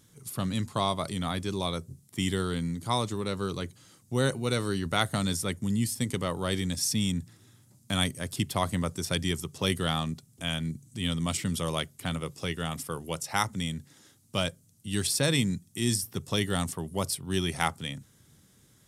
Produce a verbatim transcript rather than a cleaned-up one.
from improv, you know, I did a lot of theater in college or whatever, like where whatever your background is, like when you think about writing a scene, and I, I keep talking about this idea of the playground, and, you know, the mushrooms are like kind of a playground for what's happening, but your setting is the playground for what's really happening.